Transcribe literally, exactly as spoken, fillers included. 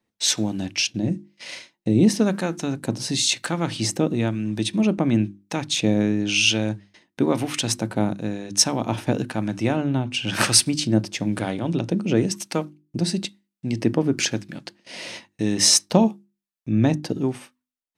słoneczny. Jest to taka, taka dosyć ciekawa historia. Być może pamiętacie, że była wówczas taka y, cała aferka medialna, czy kosmici nadciągają, dlatego że jest to dosyć nietypowy przedmiot. sto metrów